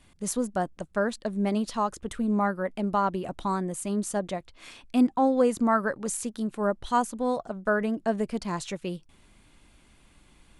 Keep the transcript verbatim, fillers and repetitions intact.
This was but the first of many talks between Margaret and Bobby upon the same subject, and always Margaret was seeking for a possible averting of the catastrophe.